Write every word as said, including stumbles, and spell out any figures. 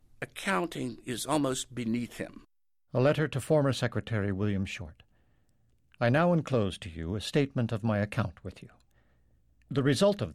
Accounting is almost beneath him. A letter to former Secretary William Short. I now enclose to you a statement of my account with you. The result of